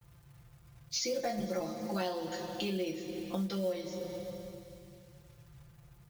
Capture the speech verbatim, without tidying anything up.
Sir Benfro, gweld, gilydd, ond doedd.